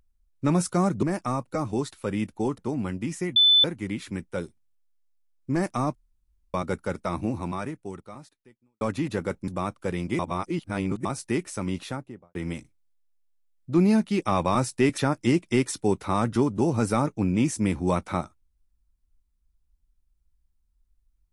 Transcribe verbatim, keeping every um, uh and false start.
नमस्कार, मैं आपका होस्ट फरीदकोट तो मंडी से डॉक्टर गिरीश मित्तल। मैं आप स्वागत करता हूं हमारे पॉडकास्ट टेक्नोलॉजी जगत में। बात करेंगे आवाज टेक समीक्षा के बारे में। दुनिया की आवाज टेक एक एक्सपो था जो दो हज़ार उन्नीस में हुआ था।